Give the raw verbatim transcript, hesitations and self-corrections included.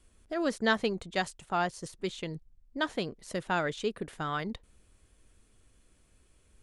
There was nothing to justify suspicion, nothing so far as she could find.